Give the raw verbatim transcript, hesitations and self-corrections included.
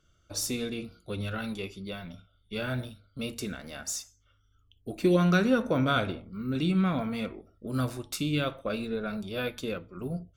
asili wenye rangi ya kijani, yaani miti na nyasi. Ukiuangalia kwa mbali, mlima wa Meru unavutia kwa ile rangi yake ya bluu